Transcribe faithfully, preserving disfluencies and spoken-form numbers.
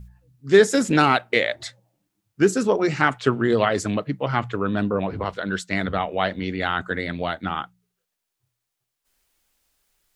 this is not it. This is what we have to realize and what people have to remember and what people have to understand about white mediocrity and whatnot.